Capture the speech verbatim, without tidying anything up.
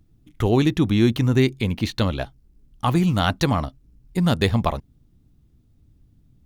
Toilet ഉപയോഗിക്കുന്നതേ എനിക്കിഷ്ടമല്ല, അവയിൽ നാറ്റമാണ്, എന്ന് അദ്ദേഹം പറഞ്ഞു.